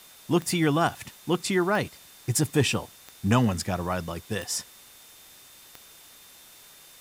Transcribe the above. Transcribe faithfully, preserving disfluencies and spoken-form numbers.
Look to your left. Look to your right. It's official. No one's got a ride like this.